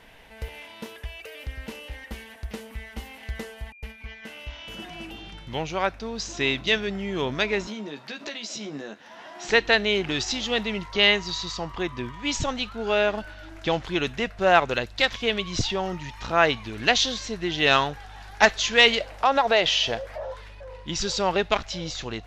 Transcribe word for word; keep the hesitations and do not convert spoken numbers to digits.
Bonjour à tous et bienvenue au magazine de Talucine. Cette année, le six juin deux mille quinze, ce sont près de huit cent dix coureurs qui ont pris le départ de la quatrième édition du trail de l'H E C des Géants à Thueyts en Ardèche. Ils se sont répartis sur les